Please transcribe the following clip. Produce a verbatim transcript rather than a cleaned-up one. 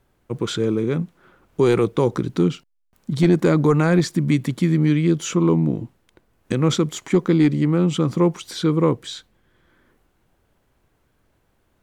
όπως έλεγαν, ο Ερωτόκριτος γίνεται αγκονάρης στην ποιητική δημιουργία του Σολομού, ενός από τους πιο καλλιεργημένους ανθρώπους της Ευρώπης.